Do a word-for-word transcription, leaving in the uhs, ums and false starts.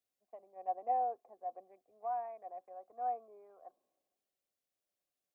I'm sending you another note because I've been drinking wine and I feel like annoying you. And